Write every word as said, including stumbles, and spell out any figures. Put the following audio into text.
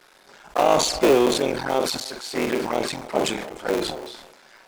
Our skills in how to succeed at writing project proposals.